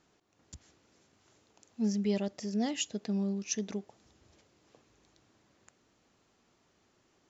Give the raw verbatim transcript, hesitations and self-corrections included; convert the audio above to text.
сбер а ты знаешь что ты мой лучший друг